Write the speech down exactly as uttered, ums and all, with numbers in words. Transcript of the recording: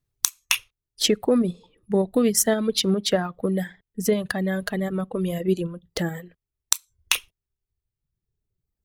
Kikumi bw'okubisaamu kimu kyakuna zenkanankana makumi abiri mu ttaano.